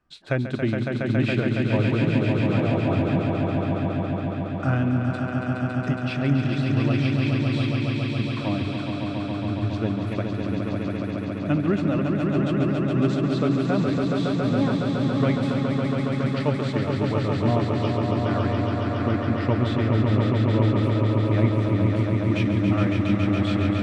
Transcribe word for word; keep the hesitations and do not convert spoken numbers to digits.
tend to be initiated by women, and it changes the relationship with private, is then reflected. And there isn't that, and there's so family, great controversy over whether Margaret was married, great controversy over the role of the eighth wishing to marry.